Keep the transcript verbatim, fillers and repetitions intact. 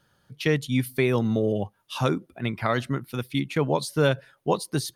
Do you feel more hope and encouragement for the future? What's the what's the